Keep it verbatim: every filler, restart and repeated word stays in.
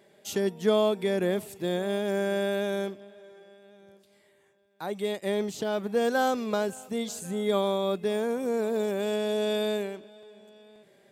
جا گرفته. اگه امشب دلم مستیش زیاده